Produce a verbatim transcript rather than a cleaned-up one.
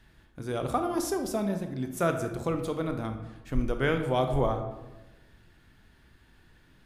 אז הלכה למעשה הוא עושה נזק. לצד זה, אתה יכול למצוא בן אדם שמדבר גבוהה גבוהה,